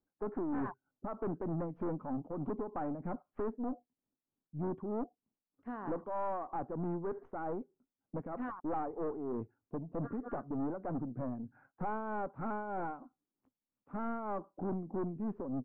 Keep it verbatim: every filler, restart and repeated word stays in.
ก็คือถ้าเป็นเป็นในเชิงของคนทั่วไปนะครับ Facebook YouTube แล้วก็อาจจะมีเว็บไซต์นะครับ ไลน์ โอ เอ ผมผมพลิกกลับอย่างนี้แล้วกันคุณแพนถ้าถ้าถ้าคุณคุณที่สน